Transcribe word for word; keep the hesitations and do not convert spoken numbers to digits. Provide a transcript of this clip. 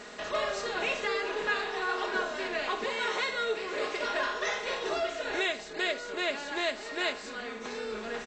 Miss, miss, miss, miss, miss.